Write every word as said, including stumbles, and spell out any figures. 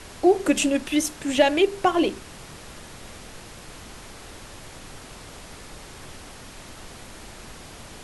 Ou que tu ne puisses plus jamais parler.